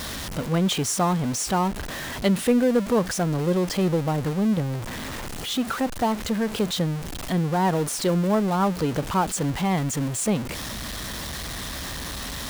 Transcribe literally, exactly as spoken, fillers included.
But when she saw him stop and finger the books on the little table by the window, she crept back to her kitchen and rattled still more loudly the pots and pans in the sink.